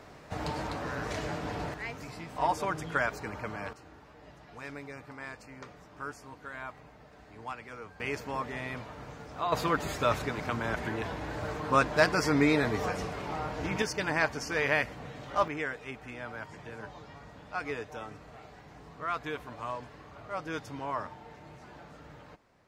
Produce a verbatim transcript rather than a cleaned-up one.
All sorts of crap's going to come at you. Women going to come at you, personal crap. You want to go to a baseball game. All sorts of stuff's going to come after you. But that doesn't mean anything. You're just going to have to say, hey, I'll be here at eight P M after dinner. I'll get it done. Or I'll do it from home. Or I'll do it tomorrow.